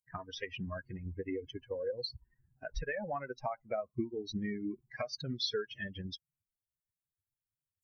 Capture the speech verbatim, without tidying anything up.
conversation marketing video tutorials. Uh, today I wanted to talk about Google's new custom search engines